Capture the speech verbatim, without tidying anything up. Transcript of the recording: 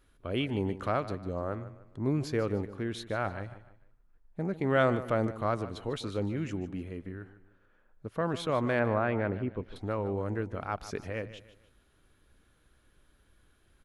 By evening the clouds had gone, the moon sailed in the clear sky, and looking round to find the cause of his horse's unusual behavior, the farmer saw a man lying on a heap of snow under the opposite hedge.